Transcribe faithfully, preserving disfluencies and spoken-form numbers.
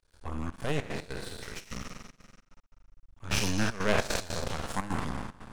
"On my faith," says Tristram, "I shall never rest till I find him."